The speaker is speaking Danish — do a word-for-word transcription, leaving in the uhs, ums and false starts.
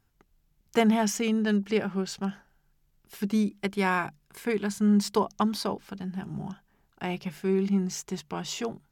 den her scene, den bliver hos mig, fordi at jeg føler sådan en stor omsorg for den her mor, og jeg kan føle hendes desperation